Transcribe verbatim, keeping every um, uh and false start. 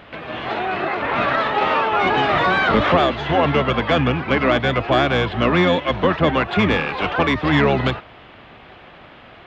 The crowd swarmed over the gunman, later identified as Mario Alberto Martinez, a twenty-three-year-old